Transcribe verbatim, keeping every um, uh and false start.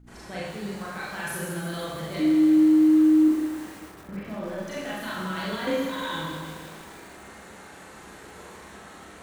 like doing workout classes in the middle of the day. Realistic, that's not my life. Um,